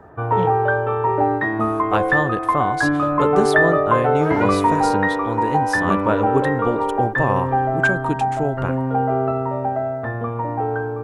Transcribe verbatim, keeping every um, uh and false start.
I found it fast, but this one I knew was fastened on the inside by a wooden bolt or bar, which I could draw back.